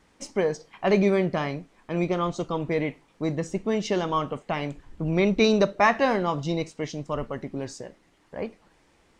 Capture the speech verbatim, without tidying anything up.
expressed at a given time, and we can also compare it with the sequential amount of time to maintain the pattern of gene expression for a particular cell, right?